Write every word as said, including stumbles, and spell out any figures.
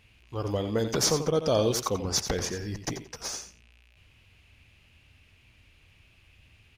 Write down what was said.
Normalmente son tratados como especies distintas.